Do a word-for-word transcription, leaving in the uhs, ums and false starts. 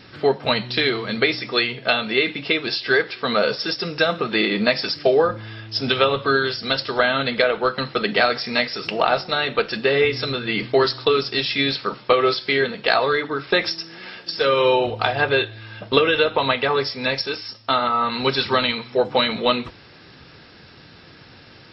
four point two, and basically um, the A P K was stripped from a system dump of the Nexus four. Some developers messed around and got it working for the Galaxy Nexus last night, but today some of the force close issues for Photosphere and the gallery were fixed. So I have it loaded up on my Galaxy Nexus, um, which is running four point one.